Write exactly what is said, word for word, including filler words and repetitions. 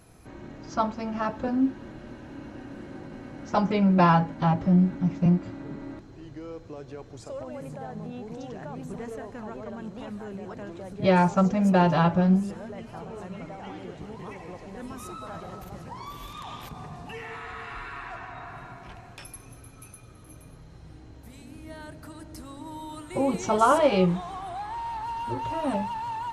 Something happened. Something bad happened, I think. Yeah, something bad happened. Oh, it's alive! Okay.